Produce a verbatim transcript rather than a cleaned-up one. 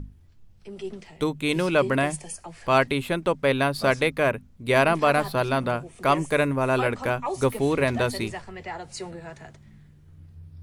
ਤੂੰ ਕਿਹਨੂੰ ਲੱਭਣੈ? ਪਾਰਟੀਸ਼ਨ ਤੋਂ ਪਹਿਲਾਂ ਸਾਡੇ ਘਰ ਗਿਆਰਾਂ ਬਾਰਾਂ ਸਾਲਾਂ ਦਾ ਕੰਮ ਕਰਨ ਵਾਲਾ ਲੜਕਾ ਗਫੂਰ ਰਹਿੰਦਾ ਸੀ.